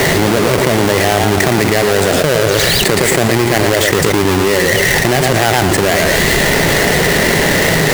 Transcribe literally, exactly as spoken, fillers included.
and what plan they have, and we come together as a whole to perform any kind of rescue if needed in the area. And that's what happened today.